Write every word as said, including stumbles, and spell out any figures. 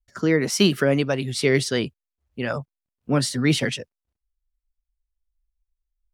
clear to see for anybody who seriously, you know, wants to research it.